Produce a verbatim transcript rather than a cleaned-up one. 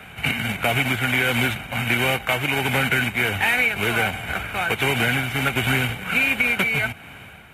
काफी miss India miss दीवा काफी लोगों को ट्रेंड किया है, बच्चों को बहन किसी ना कुछ नहीं है। जी जी जी